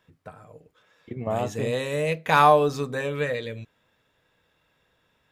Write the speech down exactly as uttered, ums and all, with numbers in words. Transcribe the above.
e tal. Que Mas massa, hein? é caos, né, velho?